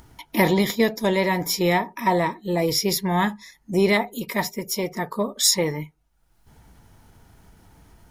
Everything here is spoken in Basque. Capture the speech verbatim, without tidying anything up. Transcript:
Erlijio-tolerantzia ala laizismoa dira ikastetxeetako xede.